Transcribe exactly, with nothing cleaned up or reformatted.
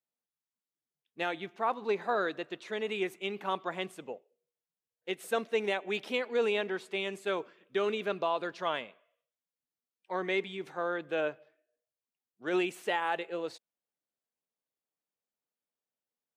Now, you've probably heard that the Trinity is incomprehensible. It's something that we can't really understand, so don't even bother trying. Or maybe you've heard the really sad illustration